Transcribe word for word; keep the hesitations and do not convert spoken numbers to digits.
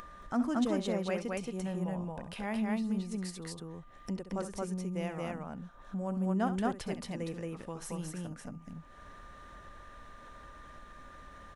Uncle, Uncle J J waited, waited to hear no more, but carrying, carrying his music stool, stool and depositing, depositing me thereon, warned me not to attempt to leave it before seeing something.